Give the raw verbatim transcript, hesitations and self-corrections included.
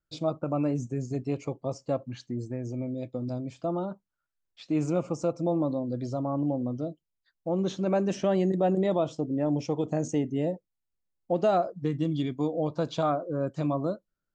hatta bana izle izle diye çok baskı yapmıştı. İzle izlememi hep önermişti ama işte izleme fırsatım olmadı onda. Bir zamanım olmadı. Onun dışında ben de şu an yeni bir animeye başladım ya. Mushoku Tensei diye. O da dediğim gibi bu orta çağ e, temalı.